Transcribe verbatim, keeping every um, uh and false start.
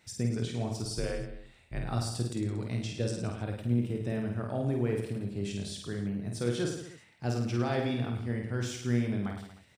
things that she wants to say and us to do, and she doesn't know how to communicate them, and her only way of communication is screaming. And so it's just, as I'm driving, I'm hearing her scream, and my